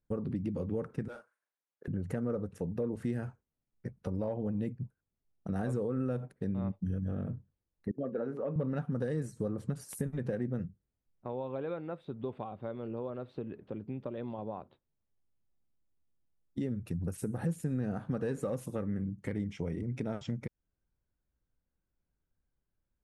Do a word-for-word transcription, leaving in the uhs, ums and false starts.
برضه بيجيب ادوار كده اللي الكاميرا بتفضله فيها، بتطلعه هو النجم. انا عايز اه. اقول لك ان اه. آه، كريم عبد العزيز اكبر من احمد عز، ولا في نفس السن تقريبا. هو غالبا نفس الدفعة، فاهم؟ اللي هو نفس ال- الاتنين طالعين مع بعض. يمكن، بس بحس ان احمد عز اصغر من كريم شويه، يمكن عشان